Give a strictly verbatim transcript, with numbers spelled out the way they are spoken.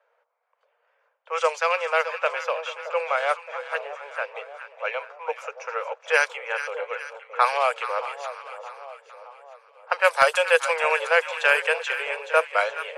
두 정상은 이날 회담에서 신종 마약 판이 생산 및 관련 품목 수출을 억제하기 위한 노력을 강화하기로 합의했습니다. 한편 바이든 대통령은 이날 기자회견 질의응답 말미에